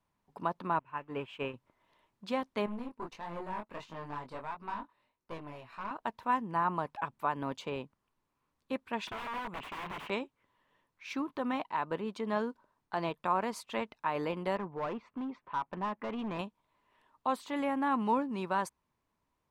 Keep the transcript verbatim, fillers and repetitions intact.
લોકમતમાં ભાગ લેશે, જ્યાં તેમને પૂછાયેલા પ્રશ્નના જવાબમાં તેમણે હા અથવા ના મત આપવાનો છે. એ પ્રશ્નનો વિષય હશે: શું તમે એબોરિજિનલ અને ટોરેસ સ્ટ્રેટ આઇલેન્ડર વોઇસની સ્થાપના કરીને ઓસ્ટ્રેલિયાના મૂળ નિવાસ